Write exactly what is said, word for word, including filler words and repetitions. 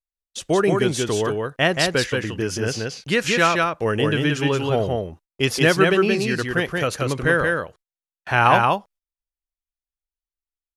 sporting, sporting goods, goods store, store ad, ad specialty, specialty business, business gift, gift shop, shop, or an or individual, individual at home. home. It's, it's never, never been easier to print, to print custom, custom apparel. apparel. How? How?